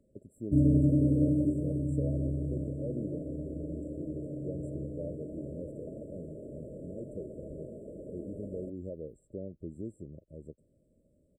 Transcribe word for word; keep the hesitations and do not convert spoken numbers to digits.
I could feel it. So I think everyone wants to involve us in this. And my take on it, even though we have a strong position as a